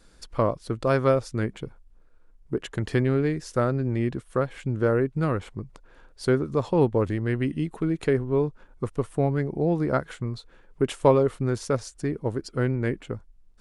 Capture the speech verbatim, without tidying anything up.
parts of diverse nature, which continually stand in need of fresh and varied nourishment, so that the whole body may be equally capable of performing all the actions which follow from the necessity of its own nature.